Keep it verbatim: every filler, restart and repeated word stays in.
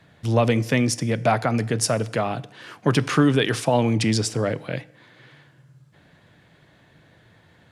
loving things to get back on the good side of God, or to prove that you're following Jesus the right way.